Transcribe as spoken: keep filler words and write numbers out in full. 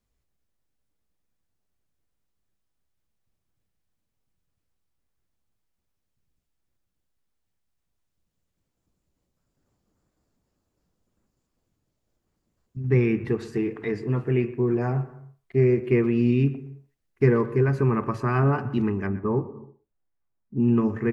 De hecho, sí, es una película que, que vi, creo que la semana pasada y me encantó. No